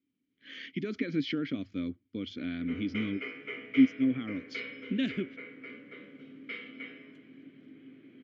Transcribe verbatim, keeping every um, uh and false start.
He does get his shirt off, though, but um, he's no he's no Harold. No.